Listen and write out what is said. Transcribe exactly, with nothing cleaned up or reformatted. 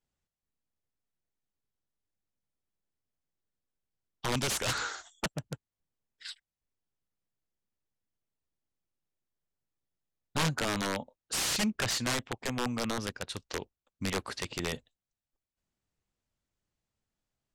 本当ですか？なんかあの、進化しないポケモンがなぜかちょっと魅力的で、